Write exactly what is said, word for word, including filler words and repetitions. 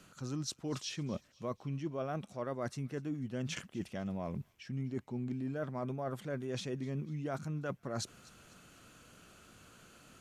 qizil sport shimi va kunji baland qora botinkada uydan chiqib ketgani ma'lum. Shuningdek, ko'ngillilar Madumarovlar yashaydigan uy yaqinida